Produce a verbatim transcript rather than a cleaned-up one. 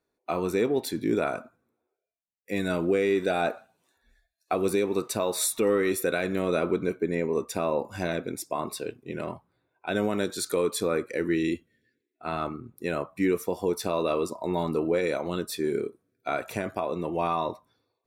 I was able to do that in a way that I was able to tell stories that I know that I wouldn't have been able to tell had I been sponsored. You know, I didn't want to just go to like every, um, you know, beautiful hotel that was along the way. I wanted to uh, camp out in the wild